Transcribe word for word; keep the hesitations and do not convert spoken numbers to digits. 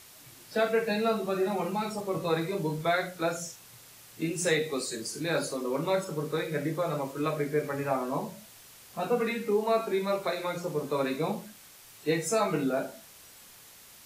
Chapter ten ல வந்து பாத்தீங்கன்னா one marks பொறுத்த வரைக்கும் book back plus inside questions இல்லையா? சோ அந்த one marks பொறுத்த வரைக்கும் கண்டிப்பா நம்ம ஃபுல்லா ப்ரிப்பேர் பண்ணி தான் ஆகணும். மத்தபடி two mark three mark five marks பொறுத்த வரைக்கும் எக்ஸாம்பிள்ல